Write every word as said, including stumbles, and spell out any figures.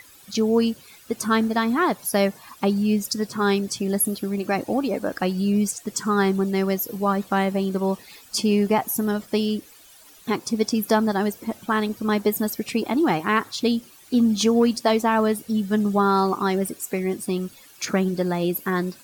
enjoy the time that I have. So I used the time to listen to a really great audiobook. I used the time when there was Wi-Fi available to get some of the activities done that I was p- planning for my business retreat anyway. I actually enjoyed those hours even while I was experiencing train delays and